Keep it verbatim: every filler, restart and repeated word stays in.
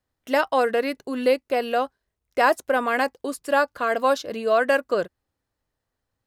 फाटल्या ऑर्डरींत उल्लेख केल्लो त्याच प्रमाणात उस्त्रा खाड वॉश रीऑर्डर कर.